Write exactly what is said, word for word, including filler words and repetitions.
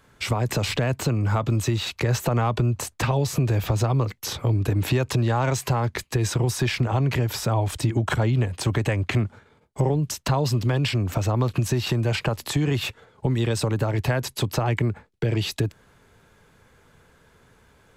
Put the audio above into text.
Schweizer Städten haben sich gestern Abend Tausende versammelt, um dem vierten Jahrestag des russischen Angriffs auf die Ukraine zu gedenken. Rund tausend Menschen versammelten sich in der Stadt Zürich, um ihre Solidarität zu zeigen, berichtet